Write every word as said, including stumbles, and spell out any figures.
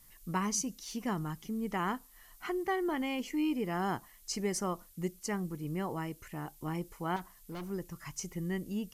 맛이 기가 막힙니다. 한 달 만에 휴일이라 집에서 늦장 부리며 와이프라, 와이프와 러블레터 같이 듣는 이